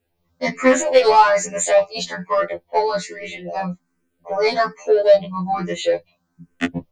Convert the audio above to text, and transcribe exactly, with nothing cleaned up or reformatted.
It presently lies in the southeastern part of Polish region of Greater Poland Voivodeship.